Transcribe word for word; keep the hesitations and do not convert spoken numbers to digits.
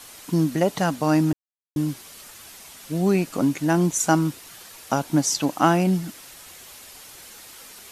Blätterbäumen. Ruhig und langsam atmest du ein